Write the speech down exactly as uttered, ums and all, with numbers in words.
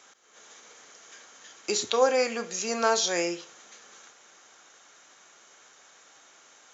история любви ножей